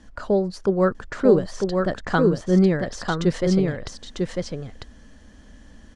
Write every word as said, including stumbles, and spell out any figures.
holds the work truest the work that comes the nearest to fitting it. To fitting it.